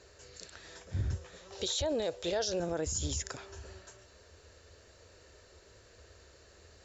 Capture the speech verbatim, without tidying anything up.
песчаные пляжи новороссийска